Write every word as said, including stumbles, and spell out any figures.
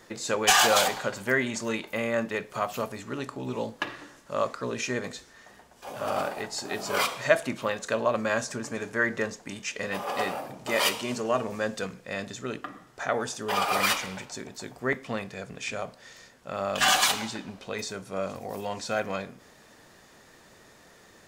So it, uh, it cuts very easily, and it pops off these really cool little uh, curly shavings. Uh, it's it's a hefty plane. It's got a lot of mass to it. It's made of very dense beech, and it it, it gains a lot of momentum and just really powers through any grain change. It's a, it's a great plane to have in the shop. Um, I use it in place of uh, or alongside my